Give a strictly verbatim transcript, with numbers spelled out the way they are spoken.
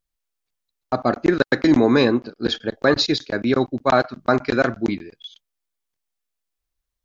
A partir d'aquell moment les freqüències que havia ocupat van quedar buides.